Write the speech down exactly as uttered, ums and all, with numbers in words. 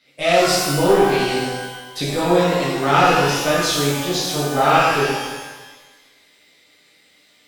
as motivated to go in and rob a dispensary just to rob the